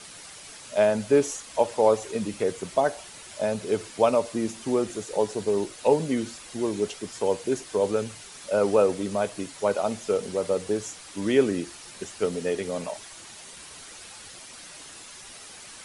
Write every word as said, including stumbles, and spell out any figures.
And this, of course, indicates a bug. And if one of these tools is also the only tool which could solve this problem, uh, well, we might be quite uncertain whether this really is terminating or not.